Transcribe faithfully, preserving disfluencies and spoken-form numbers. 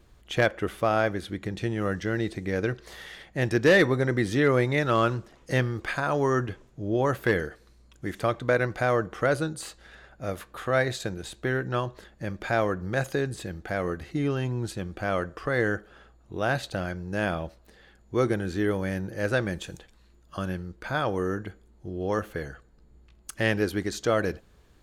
chapter five as we continue our journey together. And today we're going to be zeroing in on empowered warfare. We've talked about empowered presence of Christ and the Spirit and all, empowered methods, empowered healings, empowered prayer last time. Now we're going to zero in, as I mentioned, on empowered warfare. And as we get started,